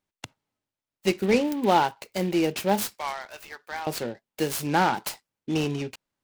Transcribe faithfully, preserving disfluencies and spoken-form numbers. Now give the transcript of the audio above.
The green lock in the address bar of your browser does not mean you